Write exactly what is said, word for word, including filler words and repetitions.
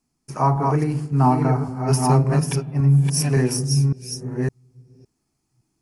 Arguably, Naga, the serpent in Slayers.